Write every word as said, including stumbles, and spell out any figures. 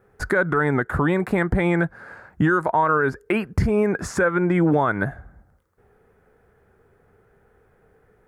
Scud during the Korean campaign. Year of honor is eighteen seventy-one.